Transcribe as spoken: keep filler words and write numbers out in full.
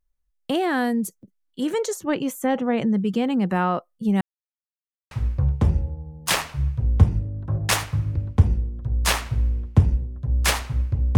And even just what you said right in the beginning about, you know,